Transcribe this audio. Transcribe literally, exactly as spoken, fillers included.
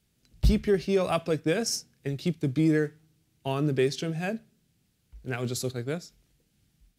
Keep your heel up like this and keep the beater on the bass drum head. And that would just look like this.